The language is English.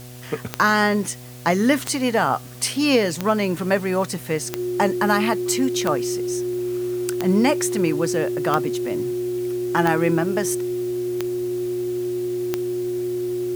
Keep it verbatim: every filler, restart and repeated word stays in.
And I lifted it up, tears running from every orifice, and, and I had two choices. And next to me was a, a garbage bin. And I remember st-